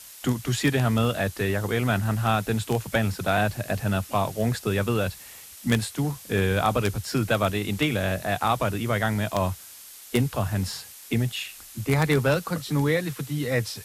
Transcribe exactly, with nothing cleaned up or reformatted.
Du, du siger det her med, at uh, Jakob Ellemann, han har den store forbandelse, der er, at, at han er fra Rungsted. Jeg ved, at mens du øh, arbejdede i partiet, der var det en del af, af arbejdet, I var i gang med at ændre hans image. Det har det jo været kontinuerligt, fordi at